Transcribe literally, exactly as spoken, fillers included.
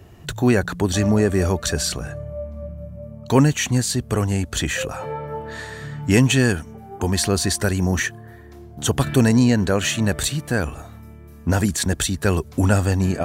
Tku, jak podřimuje v jeho křesle. Konečně si pro něj přišla. Jenže, pomyslel si starý muž, co pak to není jen další nepřítel? Navíc nepřítel unavený a